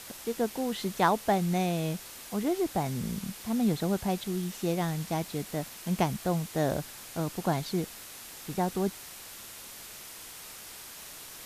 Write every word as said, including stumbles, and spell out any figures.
这个故事脚本呢，我觉得日本他们有时候会拍出一些让人家觉得很感动的，呃，不管是比较多